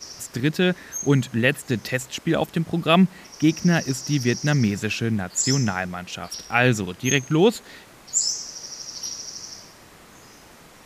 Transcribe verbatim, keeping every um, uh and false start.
Das dritte und letzte Testspiel auf dem Programm. Gegner ist die vietnamesische Nationalmannschaft. Also direkt los.